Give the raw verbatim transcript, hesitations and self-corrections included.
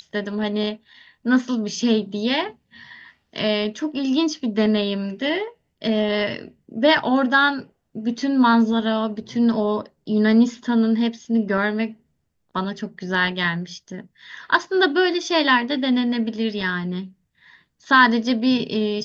istedim hani nasıl bir şey diye. Eee, çok ilginç bir deneyimdi. Eee, ve oradan bütün manzara, bütün o Yunanistan'ın hepsini görmek bana çok güzel gelmişti. Aslında böyle şeyler de denenebilir yani. Sadece bir e,